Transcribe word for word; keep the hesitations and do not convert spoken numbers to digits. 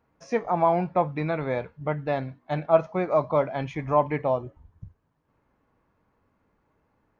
Massive amount of dinnerware, but then an earthquake occurred and she dropped it all.